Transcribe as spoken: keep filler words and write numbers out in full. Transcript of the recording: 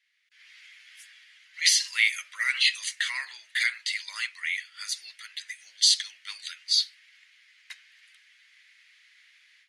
Recently, a branch of Carlow County Library has opened in the old school buildings.